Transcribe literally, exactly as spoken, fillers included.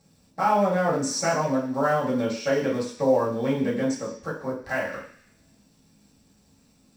I went out and sat on the ground in the shade of the store and leaned against a prickly pear.